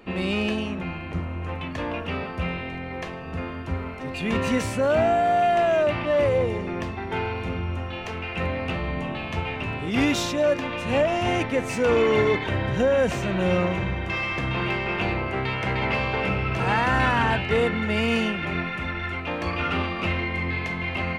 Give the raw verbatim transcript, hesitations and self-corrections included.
mean to treat you so bad. You shouldn't take it so personal. I didn't mean